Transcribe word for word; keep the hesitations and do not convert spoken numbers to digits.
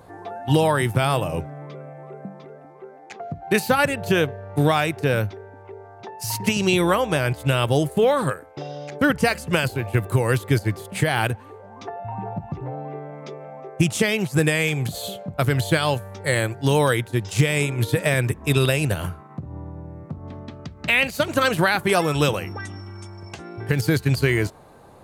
Lori Vallow, decided to write a steamy romance novel for her. Through text message, of course, because it's Chad. He changed the names of himself and Lori to James and Elena. And sometimes Raphael and Lily. Consistency is